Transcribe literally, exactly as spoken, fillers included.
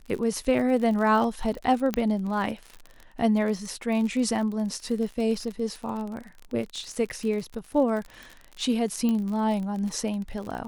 It was fairer than Ralph had ever been in life, and there was a strange resemblance to the face of his father, which, six years before, she had seen lying on the same pillow.